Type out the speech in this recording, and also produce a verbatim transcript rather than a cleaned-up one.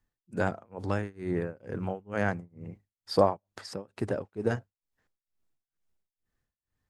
لأ والله الموضوع يعني صعب سواء كده أو كده.